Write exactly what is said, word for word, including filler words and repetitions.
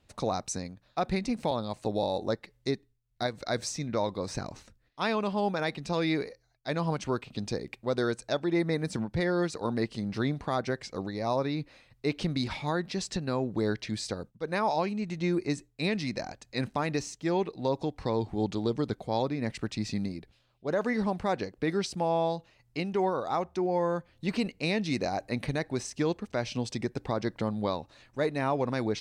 collapsing, a painting falling off the wall. Like it, I've I've seen it all go south. I own a home, and I can tell you, I know how much work it can take. Whether it's everyday maintenance and repairs or making dream projects a reality, it can be hard just to know where to start. But now all you need to do is Angie that and find a skilled local pro who will deliver the quality and expertise you need. Whatever your home project, big or small, indoor or outdoor, you can Angie that and connect with skilled professionals to get the project done well. Right now, one of my wish